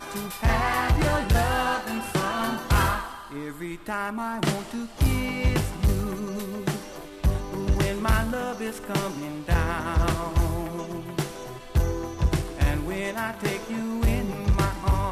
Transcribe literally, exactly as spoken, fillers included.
to have your love and somehow. Every time I want to kiss you, when my love is coming down, and when I take you in my arms.